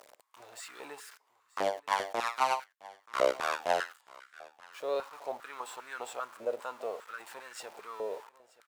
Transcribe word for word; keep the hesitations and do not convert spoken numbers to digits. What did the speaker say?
los decibeles. Yo después comprimo el sonido, no se va a entender tanto la diferencia, pero